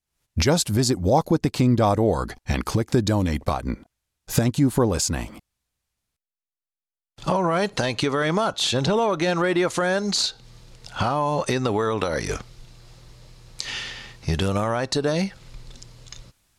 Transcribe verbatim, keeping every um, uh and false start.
Just visit walk with the king dot org and click the donate button. Thank you for listening. All right, thank you very much. And hello again, radio friends. How in the world are you? You doing all right today?